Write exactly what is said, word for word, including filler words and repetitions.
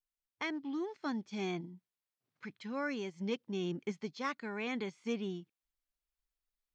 and Bloemfontein. Pretoria's nickname is the Jacaranda City.